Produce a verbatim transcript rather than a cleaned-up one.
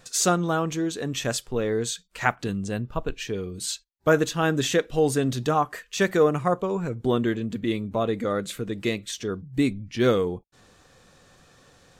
sun loungers and chess players, captains and puppet shows. By the time the ship pulls into dock, Chico and Harpo have blundered into being bodyguards for the gangster Big Joe.